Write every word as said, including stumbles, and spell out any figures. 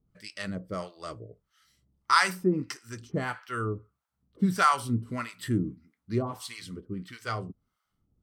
at the N F L level. I think the chapter two thousand twenty-two, the offseason between two thousand